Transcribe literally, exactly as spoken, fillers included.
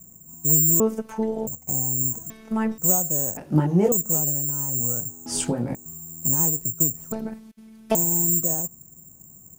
We knew of the pool, and my brother, my middle brother and I were swimmers, and I was a good swimmer. And uh,